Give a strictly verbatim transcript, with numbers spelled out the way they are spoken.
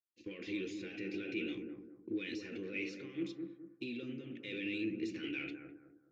Sports Illustrated Latino, When Saturdays Comes y London Evening Standard.